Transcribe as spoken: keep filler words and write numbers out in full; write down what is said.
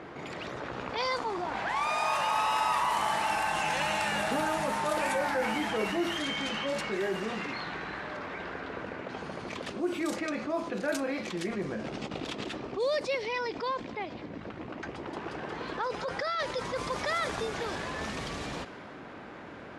Uđi u helikopter, daj mu reći, Vilime. Uđi u helikopter. Ali po karticu, po karticu.